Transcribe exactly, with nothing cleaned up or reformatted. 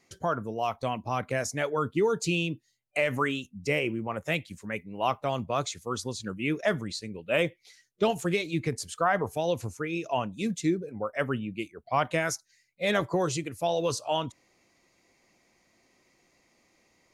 part of the Locked On Podcast Network, your team every day. We want to thank you for making Locked On Bucks your first listen or view every single day. Don't forget you can subscribe or follow for free on YouTube and wherever you get your podcast. And of course, you can follow us on